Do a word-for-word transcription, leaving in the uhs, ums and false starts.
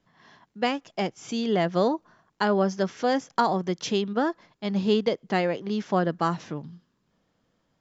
back at sea level I was the first out of the chamber and headed directly for the bathroom